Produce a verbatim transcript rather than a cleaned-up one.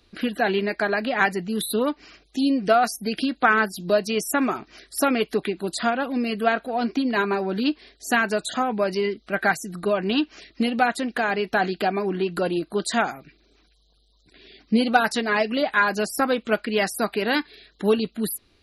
फिर्ता लिनका लागि आज दिउँसो तीन दसदेखि पाँच बजेसम्म समय तोकेको छ र उम्मेद्वारको अन्तिम नामावली साँझ छ बजे प्रकाशित गर्ने निर्वाचन कार्यतालिकामा उल्लेख गरिएको छ। निर्वाचन आयोगले आज सबै प्रक्रिया सकेर भोलि